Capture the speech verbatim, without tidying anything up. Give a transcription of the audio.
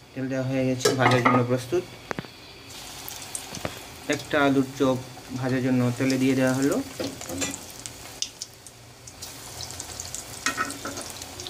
তেল দেওয়া হয়ে গেছে, ভাজার জন্য প্রস্তুত। একটা আলুর চপ ভাজার জন্য তেলে দিয়ে দেওয়া হলো।